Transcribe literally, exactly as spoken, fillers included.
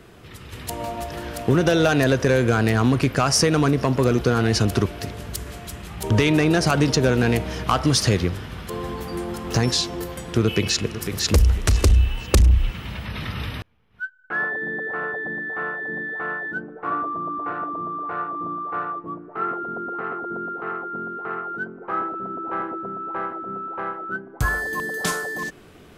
ఉన్నదల్లా నెల తిరగగానే అమ్మకి కాస్తైన మనీ పంపగలుగుతున్నాననే సంతృప్తి, దేన్నైనా సాధించగలననే ఆత్మస్థైర్యం. Thanks to the pink slip. Pink slip